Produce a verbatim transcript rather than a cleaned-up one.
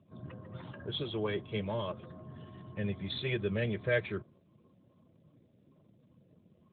This is the way it came off. And if you see the manufacturer